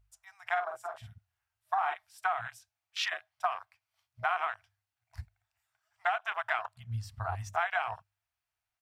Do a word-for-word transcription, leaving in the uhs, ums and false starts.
It's in the comment section. Five stars. Shit talk. Not hard. Not difficult. You'd be surprised. I know.